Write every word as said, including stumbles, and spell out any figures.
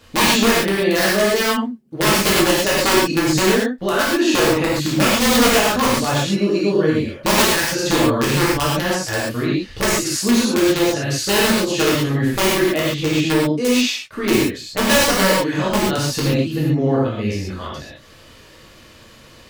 Each and every ad right now, what's the next episode you consider? Well, after the show, head to weblogo.com slash Legal Eagle Radio. You'll get access to our original podcast ad-free, plus exclusive originals and experimental shows from your favorite educational-ish creators. And best of all, you're helping us to make even more amazing content.